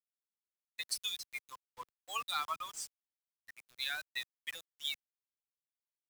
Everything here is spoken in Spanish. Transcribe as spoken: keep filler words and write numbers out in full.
Texto escrito por Olga Ábalos, editorial de número diez.